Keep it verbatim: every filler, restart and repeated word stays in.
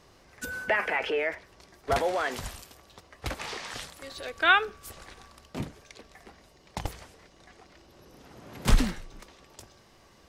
Backpack here. Level one. Here I come.